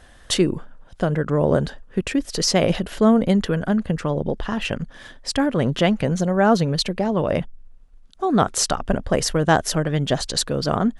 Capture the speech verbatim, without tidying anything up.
Two, thundered Roland, who, truth to say, had flown into an uncontrollable passion, startling Jenkins and arousing Mister Galloway. "I'll not stop in a place where that sort of injustice goes on.